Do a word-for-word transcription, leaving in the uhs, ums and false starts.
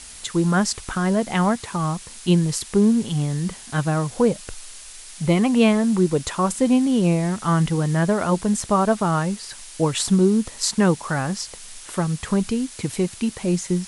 we must pilot our top in the spoon end of our whip. Then again we would toss it in the air onto another open spot of ice or smooth snow crust from twenty to fifty paces